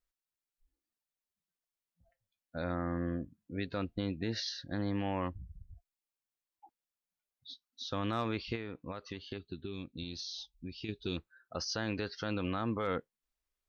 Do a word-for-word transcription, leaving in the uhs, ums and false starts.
um, we don't need this anymore. So now we have what we have to do is we have to assign that random number